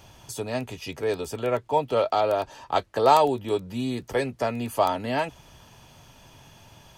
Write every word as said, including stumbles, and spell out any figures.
Adesso neanche ci credo, se le racconto a, a Claudio di trenta anni fa, neanche